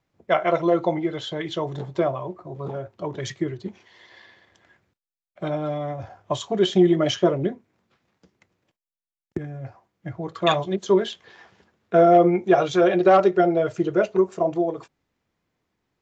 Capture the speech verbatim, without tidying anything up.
ja, erg leuk om hier eens uh, iets over te vertellen ook, over uh, O T security. Uh, als het goed is zien jullie mijn scherm nu. Uh, ik hoor het graag als het niet zo is. Um, ja, dus uh, inderdaad, ik ben uh, Philip Westbroek, verantwoordelijk